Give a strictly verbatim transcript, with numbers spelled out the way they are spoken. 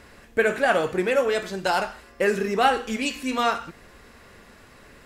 Pero claro, primero voy a presentar el rival y víctima